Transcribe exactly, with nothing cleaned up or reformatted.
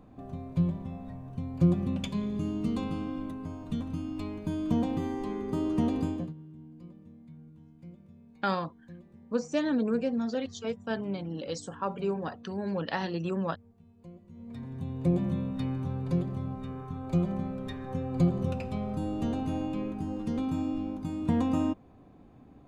اه، بصي انا من وجهة نظري شايفة ان ال- الصحاب ليهم وقتهم والاهل ليهم وقت.